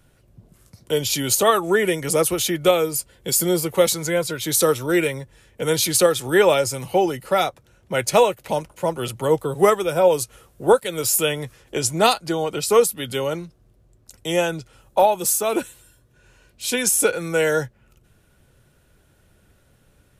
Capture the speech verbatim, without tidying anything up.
And she would start reading, because that's what she does. As soon as the question's answered, she starts reading. And then she starts realizing, holy crap, my teleprompter is broke, or whoever the hell is working this thing is not doing what they're supposed to be doing. And all of a sudden, she's sitting there